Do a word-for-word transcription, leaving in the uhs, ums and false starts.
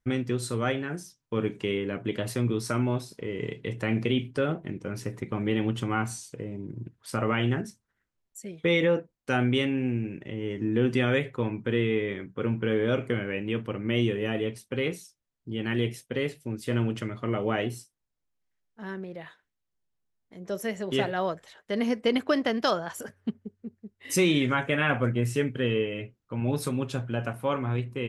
Realmente uso Binance porque la aplicación que usamos eh, está en cripto, entonces te conviene mucho más eh, usar Binance. Sí. Pero también eh, la última vez compré por un proveedor que me vendió por medio de AliExpress y en AliExpress funciona mucho mejor la Wise. Ah, mira. Entonces Y usar es- la otra. Tenés, tenés cuenta en todas. sí, más que nada porque siempre, como uso muchas plataformas, ¿viste?